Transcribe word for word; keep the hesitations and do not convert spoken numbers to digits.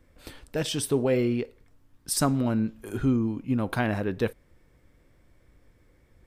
That's just the way someone who, you know, kind of had a different